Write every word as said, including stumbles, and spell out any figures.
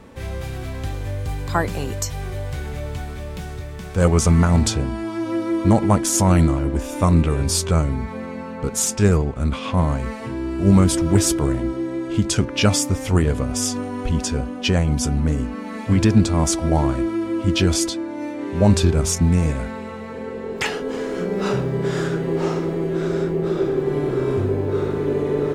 Part eight. There was a mountain, not like Sinai with thunder and stone, but still and high, almost whispering. He took just the three of us, Peter, James and me. We didn't ask why, he just wanted us near.